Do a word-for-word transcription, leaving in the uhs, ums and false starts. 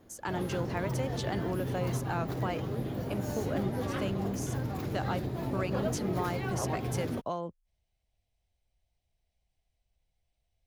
and on dual heritage, and all of those are quite important things that I bring to my perspective of